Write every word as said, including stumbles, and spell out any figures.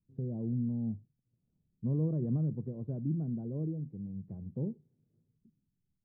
aún no, no logra llamarme, porque, o sea, vi Mandalorian, que me encantó,